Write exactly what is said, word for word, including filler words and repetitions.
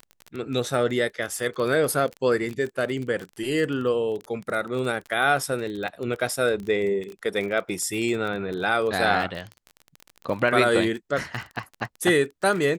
no, no sabría qué hacer con él. O sea, podría intentar invertirlo, comprarme una casa en el, la- una casa de, de- que tenga piscina en el lago. O sea, Claro. Comprar para Bitcoin. vivir. pa- Sí, también,